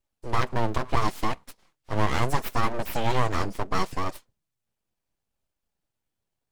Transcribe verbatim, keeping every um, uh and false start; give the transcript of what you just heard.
merkt man den Doppler-Effekt, wenn ein Einsatzwagen mit Sirene an einem vorbeifährt.